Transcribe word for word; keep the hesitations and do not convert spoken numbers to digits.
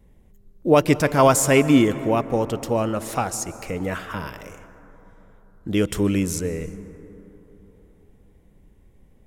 wakitaka wasaidie kuwapa watoto wao nafasi Kenya High. Ndio tuulize,